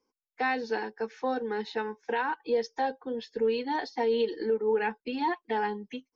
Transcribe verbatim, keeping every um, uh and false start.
Casa que forma xamfrà i està construïda seguint l'orografia de l'antic